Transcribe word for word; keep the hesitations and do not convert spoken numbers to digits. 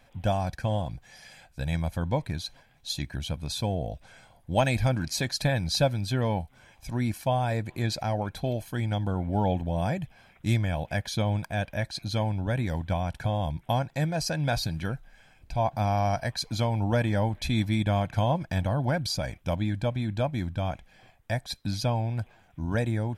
dot com. The name of her book is Seekers of the Soul. one eight hundred six one zero seven zero three five is our toll-free number worldwide. Email xzone at x zone radio dot com. On M S N Messenger, ta- uh, x zone radio t v dot com, and our website, w w w dot x zone radio